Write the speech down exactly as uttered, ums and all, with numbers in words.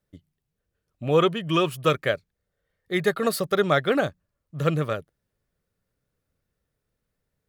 ମୋର ବି ଗ୍ଲୋଭ୍ସ ଦରକାର । ଏଇଟା କ'ଣ ସତରେ ମାଗଣା? ଧନ୍ୟବାଦ ।